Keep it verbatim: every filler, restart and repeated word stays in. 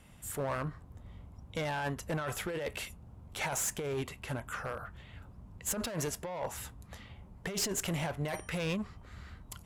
form, and an arthritic cascade can occur. Sometimes it's both. Patients can have neck pain